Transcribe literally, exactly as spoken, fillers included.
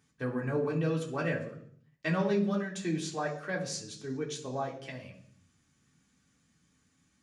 There were no windows whatever, and only one or two slight crevices through which the light came.